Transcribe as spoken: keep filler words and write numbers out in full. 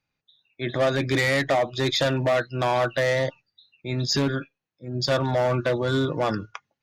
It was a great objection, but not an insur- insurmountable one.